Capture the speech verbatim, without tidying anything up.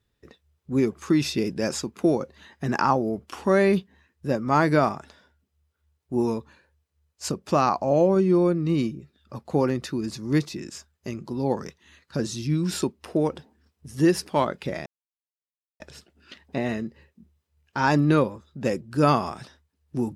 We appreciate that support, and I will pray that my God will supply all your need according to his riches and glory, because you support this podcast. And I know that God will